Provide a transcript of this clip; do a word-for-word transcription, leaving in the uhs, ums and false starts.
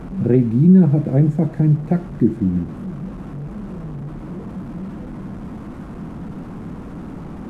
Regine hat einfach kein Taktgefühl.